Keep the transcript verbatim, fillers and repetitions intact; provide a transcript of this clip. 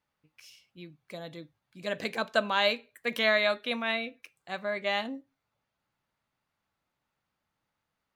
you gonna do, you gonna pick up the mic, the karaoke mic ever again?